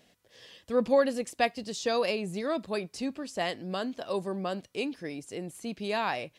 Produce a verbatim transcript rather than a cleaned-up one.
The report is expected to show a zero point two percent month-over-month increase in C P I,